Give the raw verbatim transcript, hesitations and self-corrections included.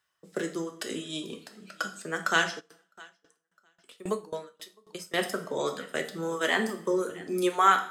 придут и как-то накажут. Либо голод, и смерть от голода. Поэтому вариантов было нема